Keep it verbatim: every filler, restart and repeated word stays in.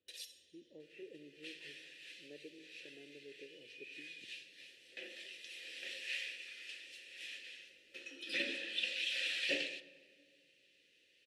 He also enjoyed his Medal Commemorative of the Peace.